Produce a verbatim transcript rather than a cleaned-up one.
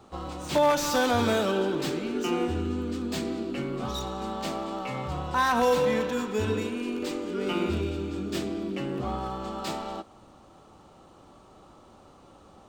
For sentimental reasons, I hope you do believe me.